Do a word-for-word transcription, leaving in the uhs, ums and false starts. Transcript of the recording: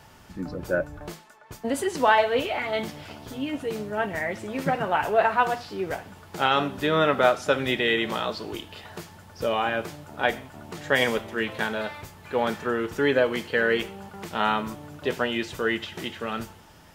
things like that. This is Wiley, and he is a runner, so you run a lot. How much do you run? I'm doing about seventy to eighty miles a week. So I have I train with three, kind of going through three that we carry, um, different use for each each run.